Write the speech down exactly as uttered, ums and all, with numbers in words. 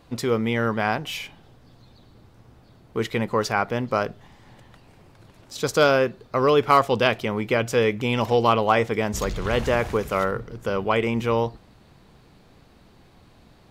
into a mirror match, which can of course happen, but it's just a, a really powerful deck. You know, we got to gain a whole lot of life against like the red deck with our the White Angel.